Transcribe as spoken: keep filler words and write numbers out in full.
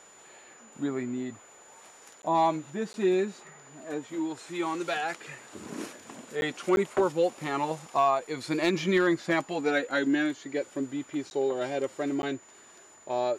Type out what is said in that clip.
really need. Um, this is, as you will see on the back, a twenty-four volt panel. Uh, it was an engineering sample that I, I managed to get from B P Solar. I had a friend of mine uh,